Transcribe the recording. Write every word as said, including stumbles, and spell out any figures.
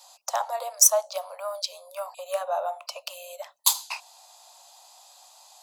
Tamale musajja mulungi nnyo eri abo abamutegeera.